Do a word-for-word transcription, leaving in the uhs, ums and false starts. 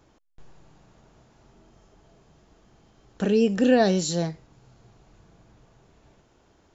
проиграй же